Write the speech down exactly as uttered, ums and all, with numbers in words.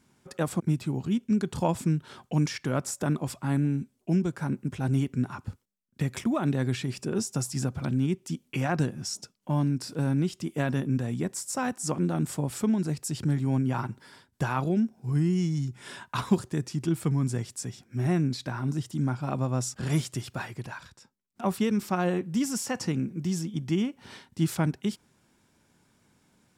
Er von Meteoriten getroffen und stürzt dann auf einen unbekannten Planeten ab. Der Clou an der Geschichte ist, dass dieser Planet die Erde ist. Und äh, nicht die Erde in der Jetztzeit, sondern vor fünfundsechzig Millionen Jahren. Darum, hui, auch der Titel fünfundsechzig. Mensch, da haben sich die Macher aber was richtig beigedacht. Auf jeden Fall, dieses Setting, diese Idee, die fand ich